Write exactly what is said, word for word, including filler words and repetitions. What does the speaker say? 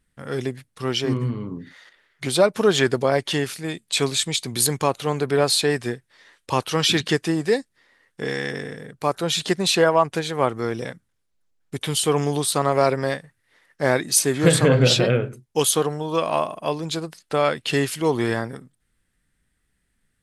Öyle bir projeydi. Hmm. Güzel projeydi. Bayağı keyifli çalışmıştım. Bizim patron da biraz şeydi. Patron şirketiydi. Ee, patron şirketin şey avantajı var böyle. Bütün sorumluluğu sana verme. Eğer seviyorsan o işi, Evet. o sorumluluğu a- alınca da daha keyifli oluyor yani.